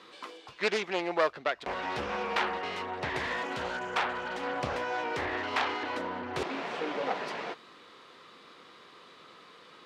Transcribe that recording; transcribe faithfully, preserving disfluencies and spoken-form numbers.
Good evening and welcome back to...